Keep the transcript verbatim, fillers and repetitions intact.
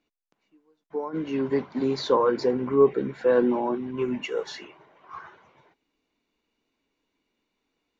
She was born Judith Lee Salz and grew up in Fair Lawn, New Jersey.